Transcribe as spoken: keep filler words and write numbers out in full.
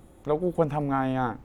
แล้วกูควรทำไงอ่ะ